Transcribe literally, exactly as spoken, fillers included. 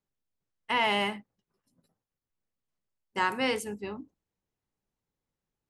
É, dá mesmo, viu?